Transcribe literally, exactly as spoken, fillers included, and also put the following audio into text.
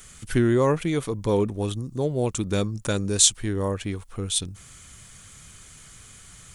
Superiority of abode was no more to them than the superiority of person.